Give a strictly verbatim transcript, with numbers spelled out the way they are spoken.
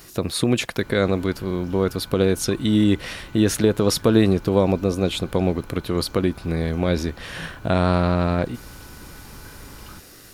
там сумочка такая, она будет, бывает, воспаляется, и если это воспаление, то вам однозначно помогут противовоспалительные мази.